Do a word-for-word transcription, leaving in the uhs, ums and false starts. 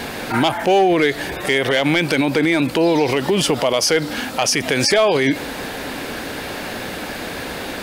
más pobres, que realmente no tenían todos los recursos para ser asistenciados y